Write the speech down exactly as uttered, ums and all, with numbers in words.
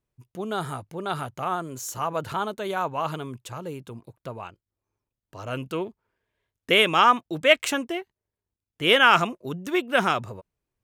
पुनः पुनः तान् सावधानतया वाहनं चालयितुम् उक्तवान्, परन्तु ते माम् उपेक्षन्ते, तेनाहम् उद्विग्नः अभवम्।